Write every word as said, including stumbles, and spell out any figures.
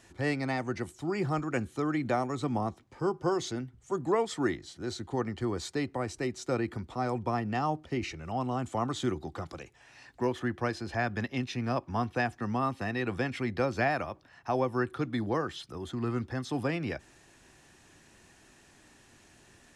paying an average of three hundred thirty dollars a month per person for groceries. This according to a state-by-state study compiled by Now Patient, an online pharmaceutical company. Grocery prices have been inching up month after month, and it eventually does add up. However, it could be worse. Those who live in Pennsylvania